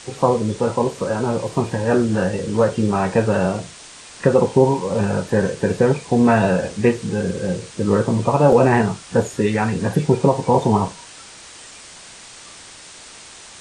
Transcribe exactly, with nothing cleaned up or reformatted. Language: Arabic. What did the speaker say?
فرصة صعبة بالنسبة لي خالص. يعني أنا أصلا شغال دلوقتي مع كذا كذا دكتور آه، في في ريسيرش، هم بيز في الولايات المتحدة وأنا هنا، بس يعني مفيش مشكلة في التواصل معاهم.